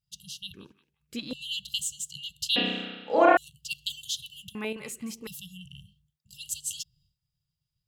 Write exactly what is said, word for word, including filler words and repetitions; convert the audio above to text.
geschrieben. Die E-Mail-Adresse ist inaktiv oder die angeschriebene Domain ist nicht mehr vorhanden.